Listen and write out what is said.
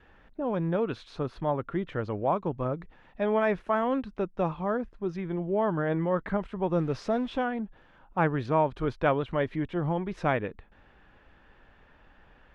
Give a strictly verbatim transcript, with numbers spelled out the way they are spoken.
No one noticed so small a creature as a wogglebug, and when I found that the hearth was even warmer and more comfortable than the sunshine, I resolved to establish my future home beside it.